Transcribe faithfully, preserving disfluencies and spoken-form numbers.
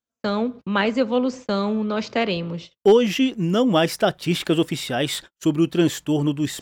mais evolução nós teremos. Hoje não há estatísticas oficiais sobre o transtorno do espectro